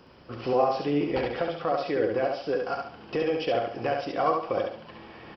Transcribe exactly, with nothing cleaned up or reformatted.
velocity, and it comes across here. That's the dead end shaft, and that's the output.